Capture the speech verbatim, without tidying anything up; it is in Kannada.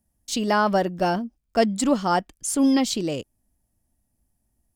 ಶಿಲಾವರ್ಗ ಕಜ್ರುಹಾತ್ ಸುಣ್ಣಶಿಲೆ